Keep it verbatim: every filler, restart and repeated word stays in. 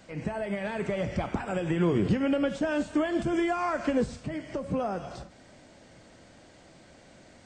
Entrar en el arca y escapar del diluvio. Giving them a chance to enter the ark and escape the flood.